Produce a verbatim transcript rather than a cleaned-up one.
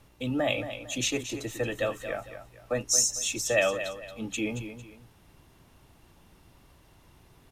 In May, she shifted to Philadelphia, whence she sailed in June.